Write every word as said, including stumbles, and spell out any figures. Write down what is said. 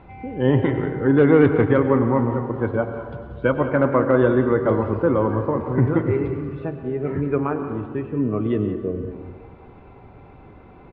Eh, hoy le doy especial buen humor, no sé por qué sea. Sea porque han aparcado ya el libro de Calvo Sotelo, a lo mejor. No, eh, he dormido mal y estoy somnoliento.